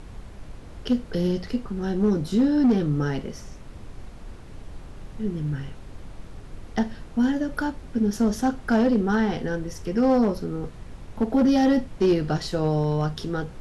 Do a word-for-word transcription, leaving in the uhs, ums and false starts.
け、えーと、結構前、もうじゅうねんまえです。じゅうねんまえ。あ、ワールドカップの、そう、サッカーより前なんですけど、その、ここでやるっていう場所は決まっ